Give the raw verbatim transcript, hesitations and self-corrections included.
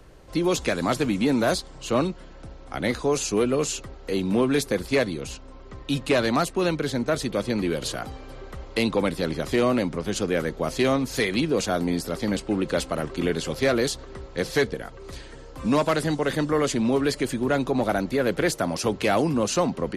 Activos que además de viviendas son anejos, suelos e inmuebles terciarios y que además pueden presentar situación diversa. En comercialización, en proceso de adecuación, cedidos a administraciones públicas para alquileres sociales, etcétera. No aparecen, por ejemplo, los inmuebles que figuran como garantía de préstamos o que aún no son propiedad